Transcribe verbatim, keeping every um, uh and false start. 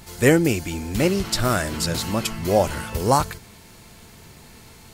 There may be many times as much water locked